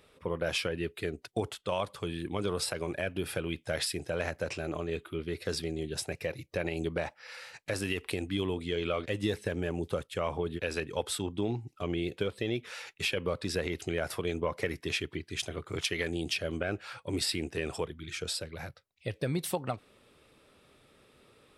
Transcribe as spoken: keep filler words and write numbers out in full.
porodása egyébként ott tart, hogy Magyarországon erdőfelújítás szinte lehetetlen anélkül véghez vinni, hogy azt ne kerítenénk be. Ez egyébként biológiailag egyértelműen mutatja, hogy ez egy abszurdum, ami történik, és ebbe a tizenhét milliárd forintba a kerítésépítésnek a költsége nincsen benne, ami szintén horribilis összeg lehet. Értem, mit fognak